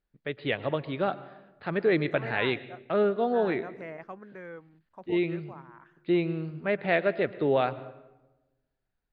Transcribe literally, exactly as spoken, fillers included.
ไปเถียงเขาบางทีก็ทำให้ตัวเองมีปัญหาอีกเออก็งงอีกก็แพ้เขาเหมือนเดิมเขาพูดเยอะกว่าจริงไม่แพ้ก็เจ็บตัว